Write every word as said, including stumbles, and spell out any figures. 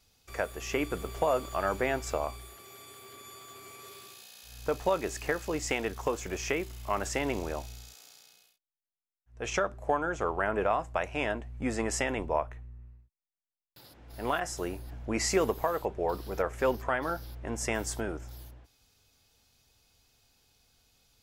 Cut the shape of the plug on our bandsaw. The plug is carefully sanded closer to shape on a sanding wheel. The sharp corners are rounded off by hand using a sanding block. And lastly, we seal the particle board with our filled primer and sand smooth.